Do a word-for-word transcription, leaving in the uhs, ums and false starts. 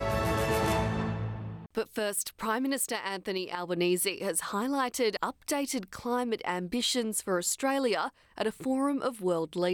But first, Prime Minister Anthony Albanese has highlighted updated climate ambitions for Australia at a forum of world leaders.